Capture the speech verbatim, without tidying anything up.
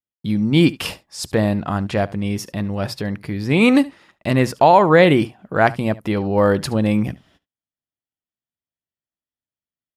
unique spin on Japanese and Western cuisine, and is already racking up the awards, winning